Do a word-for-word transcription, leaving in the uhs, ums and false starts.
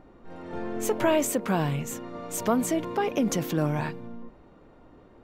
Surprise, surprise. Sponsored by Interflora.